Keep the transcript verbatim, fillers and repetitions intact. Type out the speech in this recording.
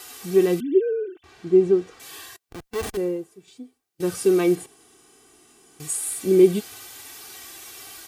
de la vie des autres. En fait, ce shift vers ce mindset, il met du